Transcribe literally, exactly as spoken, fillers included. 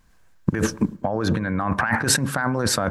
we've always been a non-practicing family, so I